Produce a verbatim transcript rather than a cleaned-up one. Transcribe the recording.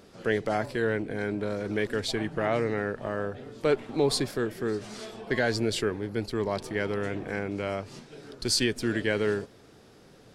Bring it back here and, and, uh, and make our city proud, and our, our but mostly for, for the guys in this room. We've been through a lot together, and, and uh, to see it through together